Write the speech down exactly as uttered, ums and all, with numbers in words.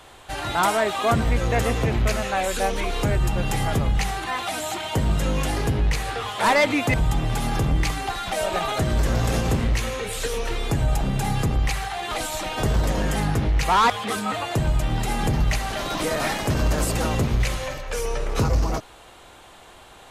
না ভাই কনফিগটা ডেসক্রিপশনে নাই, ওটা আমি করে দিতেছি খালো। আরে দিতে ভাই